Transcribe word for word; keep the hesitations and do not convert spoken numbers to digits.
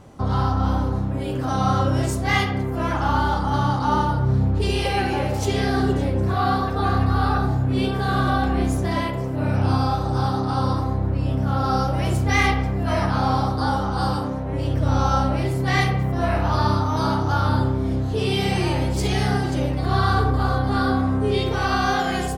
We call respect for all, all, all. Hear your children call, call, call. We call respect for all, all, all. We call respect for all, all, all. We call respect for all, all, all. Hear your children call, call, call. We call respect.